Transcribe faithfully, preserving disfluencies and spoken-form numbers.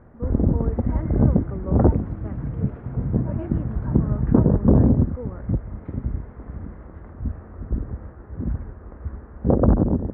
Both boys and girls galore expect Katie, but they need to tomorrow trouble with their score.